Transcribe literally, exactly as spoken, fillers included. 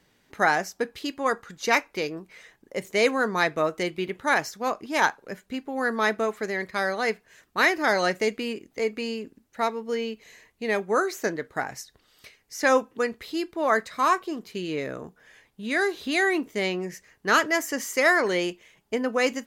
depressed, but people are projecting if they were in my boat, they'd be depressed. Well, yeah, if people were in my boat for their entire life, my entire life, they'd be, they'd be probably, you know, worse than depressed. So when people are talking to you, you're hearing things not necessarily in the way that